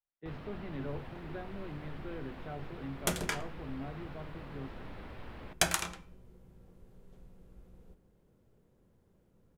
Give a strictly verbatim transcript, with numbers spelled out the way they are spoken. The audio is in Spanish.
Esto generó un gran movimiento de rechazo encabezado por Mario Vargas Llosa.